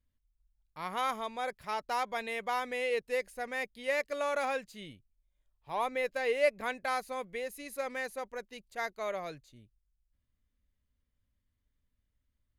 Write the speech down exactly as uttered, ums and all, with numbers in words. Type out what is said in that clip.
अहाँ हमर खाता बनएबामे एतेक समय किएक लऽ रहल छी? हम एतय एक घण्टासँ बेसी समयसँ प्रतीक्षा कऽ रहल छी!